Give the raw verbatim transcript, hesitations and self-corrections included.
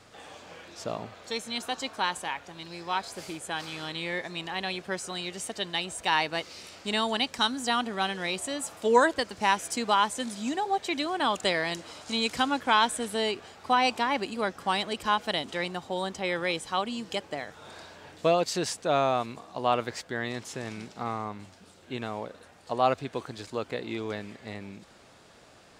So, Jason, you're such a class act. I mean, we watched the piece on you, and you're, I mean, I know you personally, you're just such a nice guy, but, you know, when it comes down to running races, fourth at the past two Bostons, you know what you're doing out there, and, you know, you come across as a quiet guy, but you are quietly confident during the whole entire race. How do you get there? Well, it's just um, a lot of experience, and, um, you know, a lot of people can just look at you and, and